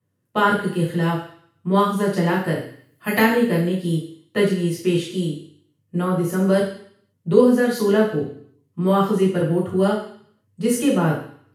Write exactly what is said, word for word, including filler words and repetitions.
Park کے خلاف مواخذہ چلا کر ہٹانے کرنے کی تجویز پیش کی۔ نو دسمبر دو ہزار سولہ کو مواخذے پر ووٹ ہوا، جس کے بعد